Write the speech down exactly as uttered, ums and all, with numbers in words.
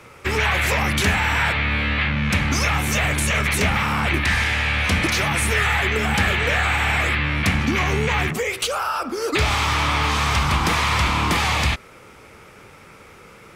Won't forget the things you've done, 'cause they made me who I've become.